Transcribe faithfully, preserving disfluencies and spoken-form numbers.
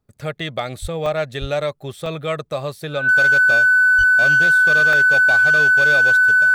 ପଥଟି ବାଂଶୱାରା ଜିଲ୍ଲାର କୁଶଲଗଡ଼ ତହସିଲ ଅନ୍ତର୍ଗତ ଅନ୍ଦେଶ୍ୱରର ଏକ ପାହାଡ଼ ଉପରେ ଅବସ୍ଥିତ ।